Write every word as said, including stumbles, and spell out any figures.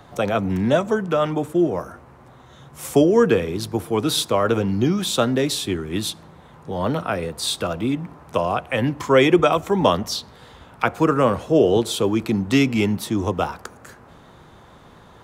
Thing I've never done before. Four days before the start of a new Sunday series, one I had studied, thought, and prayed about for months, I put it on hold so we can dig into Habakkuk.